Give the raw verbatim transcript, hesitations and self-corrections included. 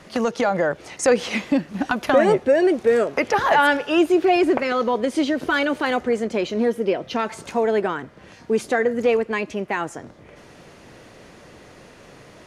You look younger. So I'm telling boom, you. Boom, and boom. It does. Um, Easy Pay is available. This is your final, final presentation. Here's the deal. Chalk's totally gone. We started the day with nineteen thousand.